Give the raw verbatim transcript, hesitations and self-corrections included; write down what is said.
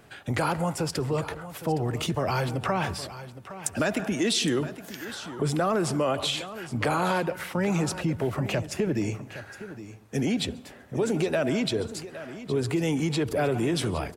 And God wants us to look forward, to keep our eyes on the prize. And I think the issue was not as much God freeing his people from captivity in Egypt. It wasn't getting out of Egypt. It was getting Egypt out of the Israelites.